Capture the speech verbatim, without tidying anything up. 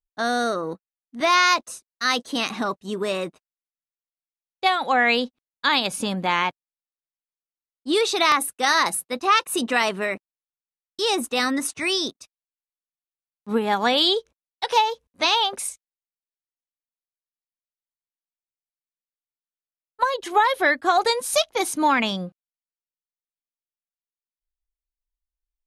Oh, that I can't help you with. Don't worry, I assumed that. You should ask Gus, the taxi driver. He is down the street. Really? Okay, thanks. My driver called in sick this morning.